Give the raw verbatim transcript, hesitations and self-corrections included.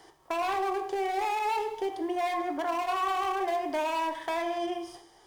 Patikėkit, mieli broliai, dar šiais